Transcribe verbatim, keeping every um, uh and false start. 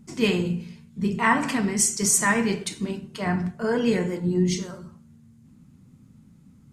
day, the alchemists decided to make camp earlier than usual.